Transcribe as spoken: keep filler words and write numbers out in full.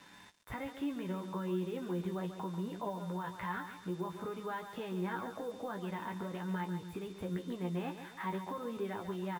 Tariki mirongo iri mweri wa ikumi o mwaka niguo bururi wa Kenya ukungwagira andu aria manyitire itemi inene hari kuruirira wiya